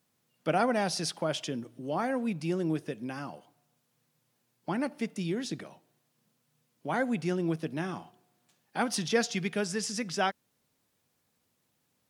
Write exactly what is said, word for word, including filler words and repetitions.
But I would ask this question, why are we dealing with it now? Why not fifty years ago? Why are we dealing with it now? I would suggest to you because this is exactly